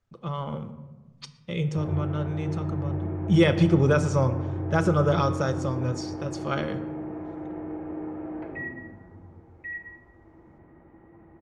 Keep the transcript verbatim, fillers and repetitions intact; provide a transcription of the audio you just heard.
Um, ain't talking about nothing. Ain't talking about. Yeah, Peekaboo. That's a song. That's another outside song. That's that's fire.